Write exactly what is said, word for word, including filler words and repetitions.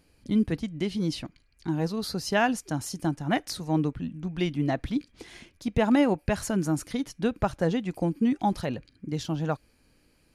Une petite définition. Un réseau social, c'est un site internet, souvent doublé d'une appli, qui permet aux personnes inscrites de partager du contenu entre elles, d'échanger leurs